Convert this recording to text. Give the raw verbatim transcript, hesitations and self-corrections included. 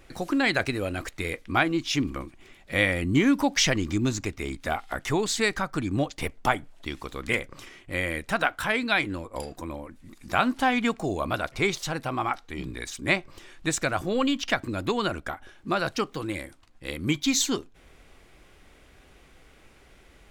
国内だけではなくて毎日新聞、えー、入国者に義務付けていた強制隔離も撤廃ということで、えー、ただ海外のこの団体旅行はまだ停止されたままというんですね。ですから訪日客がどうなるかまだちょっとね、えー、未知数